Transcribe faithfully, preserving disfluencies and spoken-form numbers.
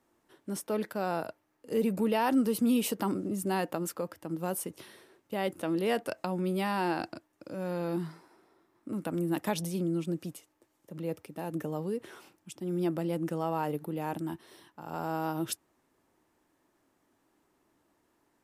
настолько регулярно, то есть мне еще там, не знаю, там сколько там, двадцать пять там, лет, а у меня, э, ну там, не знаю, каждый день мне нужно пить таблетки, да, от головы, потому что у меня болит голова регулярно. А,